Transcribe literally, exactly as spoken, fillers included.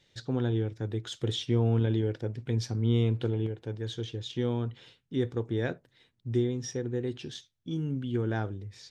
Es como la libertad de expresión, la libertad de pensamiento, la libertad de asociación y de propiedad deben ser derechos inviolables.